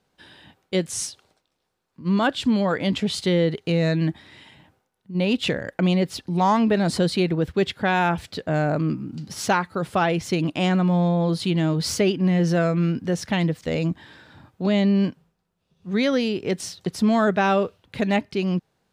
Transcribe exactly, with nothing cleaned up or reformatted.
It's much more interested in nature. I mean, it's long been associated with witchcraft, um, sacrificing animals, you know, Satanism, this kind of thing. When really it's it's more about connecting